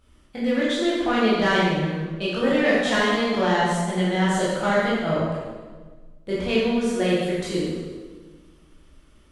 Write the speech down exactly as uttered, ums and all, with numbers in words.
In the richly pointed dining room, a glitter of china and glass and a mass of carven oak, the table was laid for two.